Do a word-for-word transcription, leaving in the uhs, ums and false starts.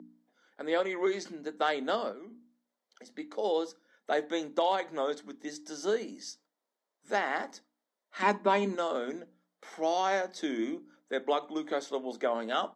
And the only reason that they know is because they've been diagnosed with this disease. That, had they known prior to their blood glucose levels going up,